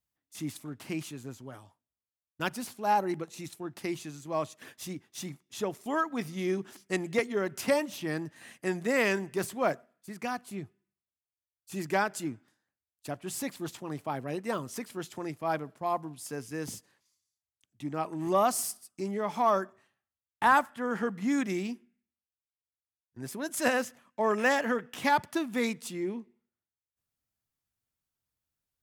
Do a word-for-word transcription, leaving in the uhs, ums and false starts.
she's flirtatious as well. Not just flattery, but she's flirtatious as well. She, she, she'll flirt with you and get your attention, and then, guess what? She's got you. She's got you. Chapter six, verse twenty-five, write it down. six, verse twenty-five of Proverbs says this, do not lust in your heart after her beauty, and this is what it says, or let her captivate you.